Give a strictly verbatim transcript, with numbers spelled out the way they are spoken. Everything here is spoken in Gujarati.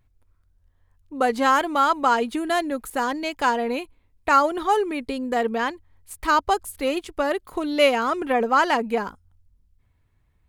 બજારમાં બાયજુના નુકસાનને કારણે ટાઉનહોલ મીટિંગ દરમિયાન સ્થાપક સ્ટેજ પર ખુલ્લેઆમ રડવા લાગ્યા.